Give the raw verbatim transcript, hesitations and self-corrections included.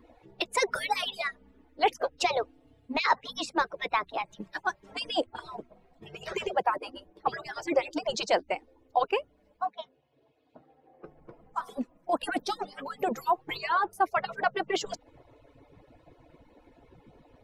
It's a good idea, let's go. चलो मैं अभी इश्मा को बता के आती हूँ। नहीं नहीं दीदी दीदी बता देंगी, हम लोग यहाँ से डायरेक्टली नीचे चलते हैं। ओके ओके ओके बच्चों, we are going to drop प्रिया। सब फटाफट अपने अपने शूज